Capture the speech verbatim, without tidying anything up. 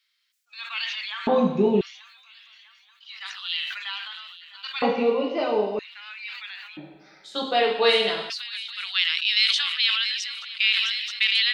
Me parecería muy dulce. Quizás con el plátano. ¿No te pareció dulce o estaba bien para ti? Súper buena. Súper buena. Y de hecho me llamó la atención porque peleé la